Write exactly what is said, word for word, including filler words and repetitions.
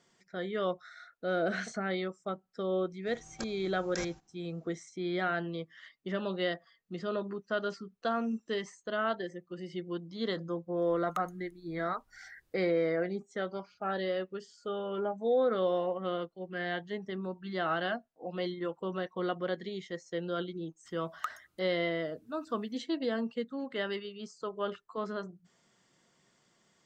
Sai io, uhm, sai, ho fatto diversi lavoretti in questi anni. Diciamo che mi sono buttata su tante strade, se così si può dire, dopo la pandemia e ho iniziato a fare questo lavoro, uhm, come agente immobiliare, o meglio come collaboratrice essendo all'inizio. Ehm, non so, mi dicevi anche tu che avevi visto qualcosa